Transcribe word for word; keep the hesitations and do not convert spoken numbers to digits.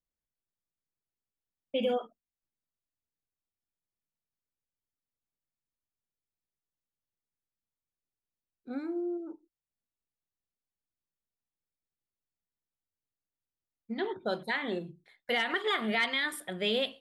Pero mm, no, total. Pero además las ganas de